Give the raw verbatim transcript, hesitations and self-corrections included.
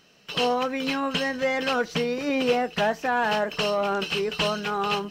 Ovinho bebelo si e casar con pijonom.